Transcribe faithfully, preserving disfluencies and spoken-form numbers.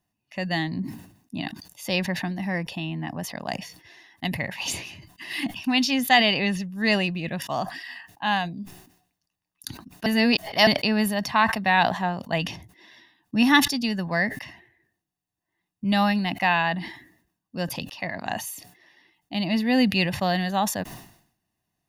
could then, you know, save her from the hurricane that was her life. I'm paraphrasing. When she said it, it was really beautiful. Um, but it was a talk about how, like, we have to do the work knowing that God will take care of us. And it was really beautiful. And it was also